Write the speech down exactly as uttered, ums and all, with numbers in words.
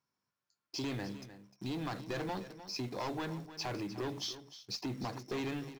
Clement, Dean McDermott, Sid Owen, Charlie Brooks, Steve McFadden,